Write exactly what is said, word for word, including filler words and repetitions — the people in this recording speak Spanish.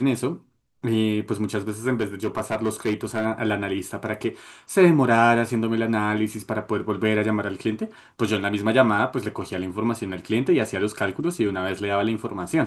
en eso, eh, pues muchas veces en vez de yo pasar los créditos a- al analista para que se demorara haciéndome el análisis para poder volver a llamar al cliente, pues yo en la misma llamada pues le cogía la información al cliente y hacía los cálculos y de una vez le daba la información.